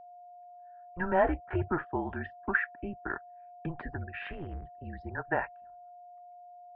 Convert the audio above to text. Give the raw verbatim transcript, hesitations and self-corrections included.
Pneumatic paper folders push paper into the machine using a vacuum.